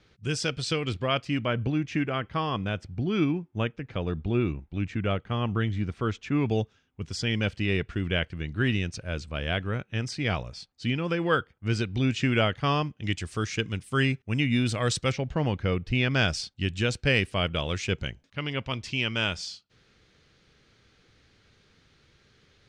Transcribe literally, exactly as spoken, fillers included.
This episode is brought to you by Blue Chew dot com. That's blue like the color blue. Blue Chew dot com brings you the first chewable with the same F D A-approved active ingredients as Viagra and Cialis. So you know they work. Visit Blue Chew dot com and get your first shipment free when you use our special promo code T M S. You just pay five dollars shipping. Coming up on T M S...